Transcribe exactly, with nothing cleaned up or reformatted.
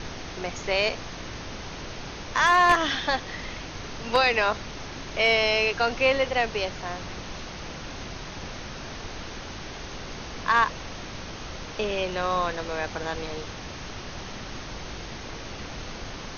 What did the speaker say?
Me sé... ¡Ah! Bueno, eh, ¿con qué letra empiezan? Ah, eh, no, no me voy a acordar ni ahí.